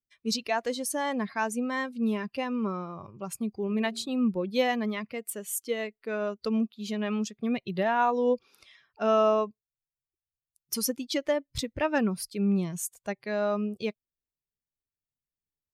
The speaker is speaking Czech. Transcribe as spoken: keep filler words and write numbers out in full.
Vy říkáte, že se nacházíme v nějakém vlastně kulminačním bodě, na nějaké cestě k tomu kýženému, řekněme, ideálu. Co se týče té připravenosti měst, tak jak